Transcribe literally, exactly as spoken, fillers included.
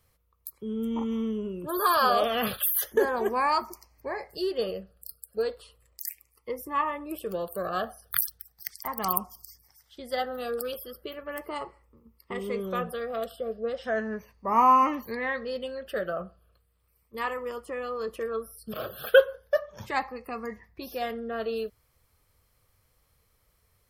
Mmm. Hello. Been a while. We're eating, which is not unusual for us at all. She's having a Reese's peanut butter cup. Hashtag mm. sponsor, hashtag wish. Hashtag sponsor. And I'm eating a turtle. Not a real turtle. A turtle's chocolate covered pecan nutty